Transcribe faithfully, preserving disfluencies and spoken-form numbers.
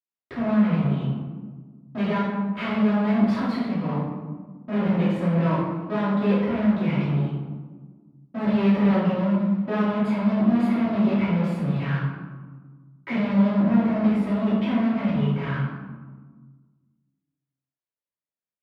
통원의원이 내가 다른 영만 청축되고 모든 백성으로 왕께 도용케 하리니 우리의 도역에는 왕의 창은 이 사람에게 달렸습니다. 그러면 모든 백성이 평안하리이다.